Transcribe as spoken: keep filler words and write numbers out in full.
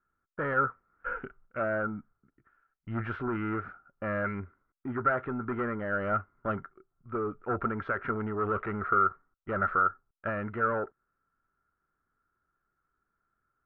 fair, and you just leave, and you're back in the beginning area, like the opening section when you were looking for Yennefer, and Geralt